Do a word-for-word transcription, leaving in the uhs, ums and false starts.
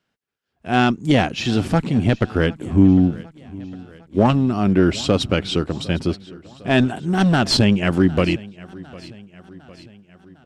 Um, yeah, she's a fucking hypocrite who won under suspect circumstances. And I'm not saying everybody